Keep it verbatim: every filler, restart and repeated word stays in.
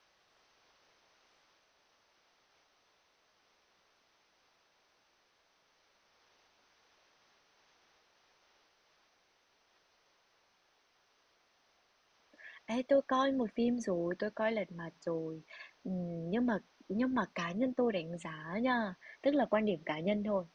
Ê, tôi coi một phim rồi, tôi coi Lật Mặt rồi. Ừm, nhưng mà nhưng mà cá nhân tôi đánh giá nha, tức là quan điểm cá nhân thôi.